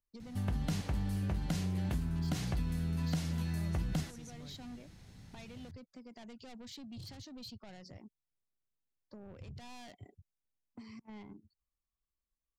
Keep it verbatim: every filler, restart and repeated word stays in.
পরিবারের সঙ্গে বাইরের লোকের থেকে তাদেরকে অবশ্যই বিশ্বাসও বেশি করা যায়। তো এটা হ্যাঁ